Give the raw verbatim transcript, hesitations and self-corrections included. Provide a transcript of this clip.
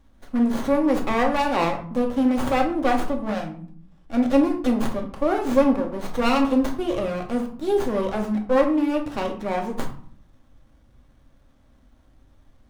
When the string was all let out, there came a sudden gust of wind, and in an instant poor Zinga was drawn into the air as easily as an ordinary kite draws its